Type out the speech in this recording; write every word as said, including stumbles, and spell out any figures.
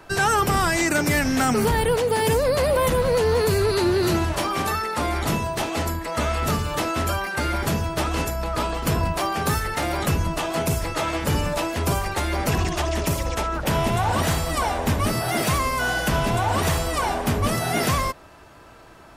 ஆயிரம் எண்ணம் வரும் வரும் வரும்